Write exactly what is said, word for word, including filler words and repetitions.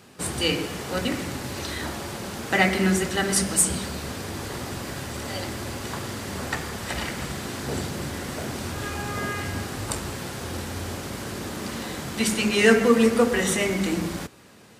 este odio para que nos declame su poesía. Distinguido público presente,